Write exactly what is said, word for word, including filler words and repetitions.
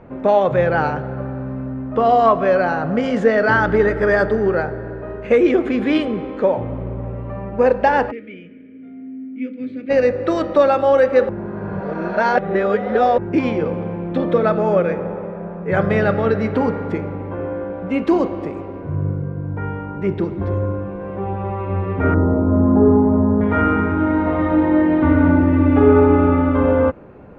Povera, povera, miserabile creatura, e io vi vinco. Guardatemi, io posso avere tutto l'amore che voglio, ho gli occhi, io, tutto l'amore, e a me l'amore di tutti, di tutti, di tutti.